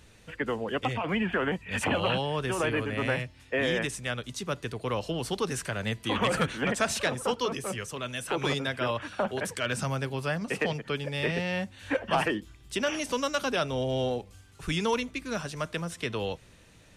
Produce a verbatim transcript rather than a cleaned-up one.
ですけども、やっぱ寒いですよね。そうですよね。いいですね。あの市場ってところはほぼ外ですからねっていう、ねまあ、確かに外ですよ。そらね、寒い中お疲れ様でございます本当にね、まあはい、ちなみにそんな中であの冬のオリンピックが始まってますけど、